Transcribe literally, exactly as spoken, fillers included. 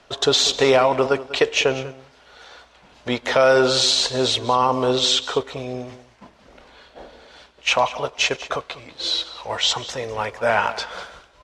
to stay out of the kitchen because his mom is cooking chocolate chip cookies or something like that.